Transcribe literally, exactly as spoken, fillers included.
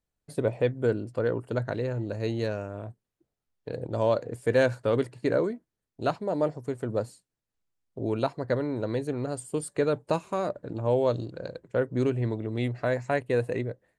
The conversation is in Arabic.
بس بحب الطريقة اللي قلت لك عليها، اللي هي ان هو فراخ توابل كتير قوي، لحمة ملح وفلفل بس. واللحمة كمان لما ينزل منها الصوص كده بتاعها، اللي هو ال- مش عارف بيقولوا الهيموجلوبين، حاجة حاجة كده تقريبا.